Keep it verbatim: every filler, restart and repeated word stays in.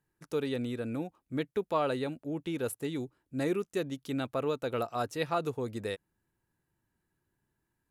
ತೊರೆಯ ನೀರನ್ನು ಮೆಟ್ಟುಪಾಳಯಂ ಊಟಿ ರಸ್ತೆಯು ನೈಋತ್ಯ ದಿಕ್ಕಿನ ಪರ್ವತಗಳ ಆಚೆ ಹಾದುಹೋಗಿದೆ.